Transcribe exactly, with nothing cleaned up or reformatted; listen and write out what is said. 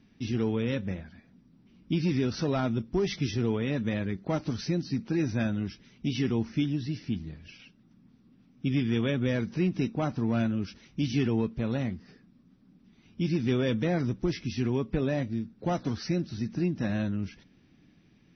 gerou a Eber. E viveu Salá depois que gerou a Eber quatrocentos e três anos, e gerou filhos e filhas. E viveu Eber trinta e quatro anos, e gerou a Peleg. E viveu Eber depois que gerou a Peleg quatrocentos e trinta anos,